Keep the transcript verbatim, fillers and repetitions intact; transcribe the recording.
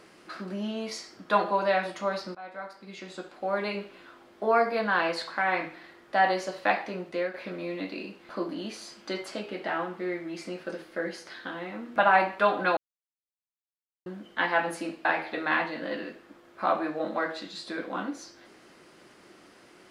please don't go there as a tourist and buy drugs, because you're supporting organized crime that is affecting their community. Police did take it down very recently for the first time, but I don't know. I haven't seen, I could imagine that it probably won't work to just do it once.